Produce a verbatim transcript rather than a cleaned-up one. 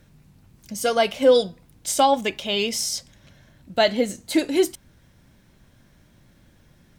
So, like, he'll solve the case, but his two, his